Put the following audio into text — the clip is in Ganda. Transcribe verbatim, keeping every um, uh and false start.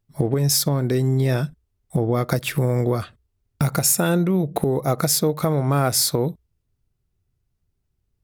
obw'ensonda ennya obwa kacungwa. Akasanduuko akasooka mu maaso